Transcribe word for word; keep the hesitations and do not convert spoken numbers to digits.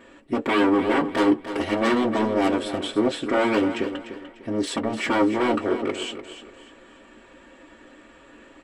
Yet I would not doubt the handwriting being that of some solicitor or agent, and the signature of the road holders.